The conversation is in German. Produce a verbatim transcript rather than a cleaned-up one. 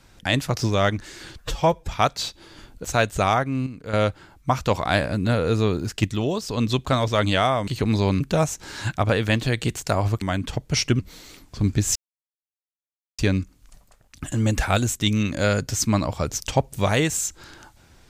einfach zu sagen, Top hat es halt sagen, äh, mach doch, ein, ne, also es geht los und Sub kann auch sagen, ja, ich um so und das, aber eventuell geht es da auch wirklich meinen Top bestimmt so ein bisschen ein mentales Ding, äh, dass man auch als Top weiß,